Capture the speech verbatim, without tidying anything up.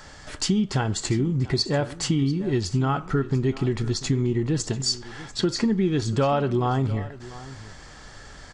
T times two, because F T is not perpendicular to this two meter distance. So it's going to be this dotted line here.